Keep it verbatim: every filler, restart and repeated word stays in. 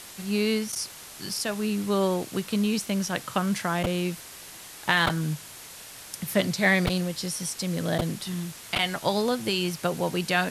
use, so we will, we can use things like Contrave, um, phentermine, which is a stimulant, mm. and all of these, but what we don't